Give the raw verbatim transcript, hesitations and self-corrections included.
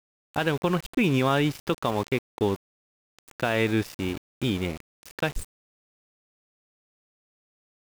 あ、でもこの低いに割いちとかも結構使えるし、いいね。地下室。